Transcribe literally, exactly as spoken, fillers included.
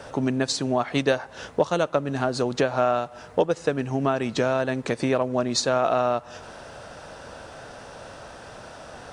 من نفس واحدة وخلق منها زوجها وبث منهما رجالا كثيرا ونساء